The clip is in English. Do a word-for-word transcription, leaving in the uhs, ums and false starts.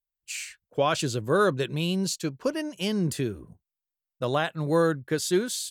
Quash is a verb that means to put an end to. The Latin word casus